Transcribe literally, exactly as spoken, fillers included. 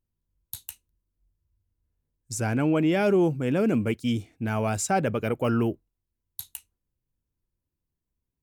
Zanen wani yaro mai launin baƙi na wasa da baƙar ƙwallo.